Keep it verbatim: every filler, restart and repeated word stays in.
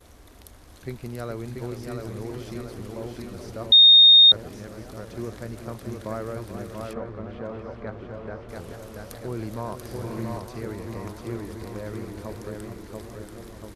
Pink and yellow invoices and order sheets and folding and stuff. To a penny company, biros and every shotgun shells, oily marks, oily interior, interior, varying culprit.